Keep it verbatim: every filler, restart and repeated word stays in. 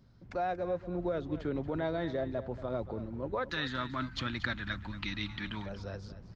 Uqaka bafuna ukwazi ukuthi wena ubona kanjani lapho ofaka khona uma kodwa nje abantu thola ikhanda lakugugela ey'ntweni ongazazi.